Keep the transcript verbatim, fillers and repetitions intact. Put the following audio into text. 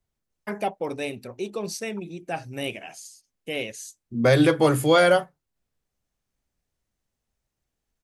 blanca por dentro y con semillitas negras. ¿Qué es? Verde por fuera,